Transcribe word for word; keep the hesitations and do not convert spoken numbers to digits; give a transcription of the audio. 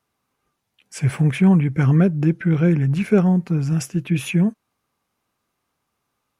Ces fonctions lui permettent d'épurer les différentes institutions